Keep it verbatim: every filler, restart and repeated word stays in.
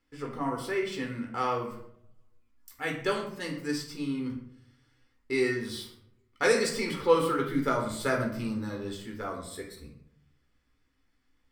conversation of, I don't think this team is, I think this team's closer to two thousand seventeen than it is two thousand sixteen.